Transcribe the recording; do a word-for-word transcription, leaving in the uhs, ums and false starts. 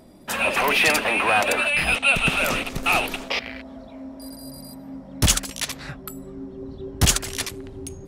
Approach him and grab him. As necessary. Out.